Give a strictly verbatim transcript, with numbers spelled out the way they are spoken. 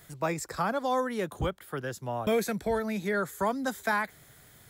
This bike's kind of already equipped for this mod. Most importantly here, from the fact